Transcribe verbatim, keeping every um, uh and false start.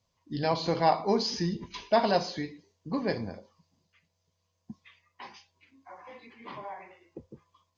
Il en sera aussi, par la suite, gouverneur.